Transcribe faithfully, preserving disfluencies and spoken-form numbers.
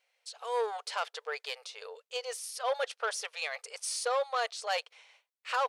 so tough to break into. It is so much perseverance. It's so much like, how